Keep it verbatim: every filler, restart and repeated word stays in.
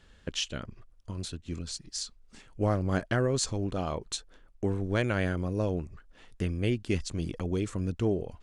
"Them," answered Ulysses. "While my arrows hold out, or when I am alone, they may get me away from the door.